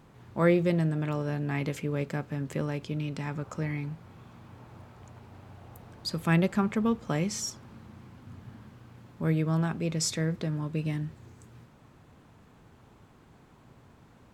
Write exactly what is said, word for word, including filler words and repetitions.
Or even in the middle of the night if you wake up and feel like you need to have a clearing. So find a comfortable place where you will not be disturbed, and we'll begin.